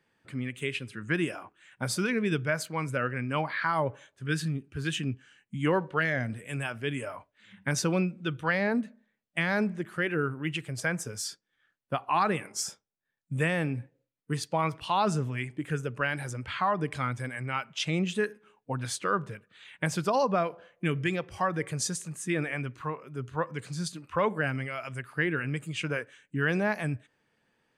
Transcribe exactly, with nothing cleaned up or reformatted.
communication through video. And so they're going to be the best ones that are going to know how to position, position your brand in that video. And so when the brand and the creator reach a consensus, the audience then responds positively because the brand has empowered the content and not changed it or disturbed it. And so it's all about, you know, being a part of the consistency and, and the, pro, the, pro, the consistent programming of the creator and making sure that you're in that. And